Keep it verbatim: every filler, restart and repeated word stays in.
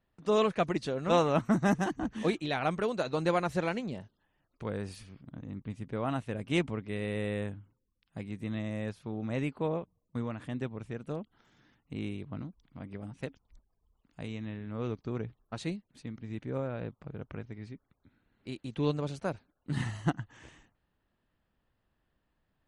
Todos los caprichos, ¿no? Todo. Oye, y la gran pregunta, ¿dónde van a hacer la niña? Pues en principio van a hacer aquí, porque aquí tiene su médico, muy buena gente, por cierto, y bueno, aquí van a hacer, ahí en el nueve de octubre. ¿Ah, sí? Sí, en principio eh, parece que sí. ¿Y, ¿Y tú dónde vas a estar?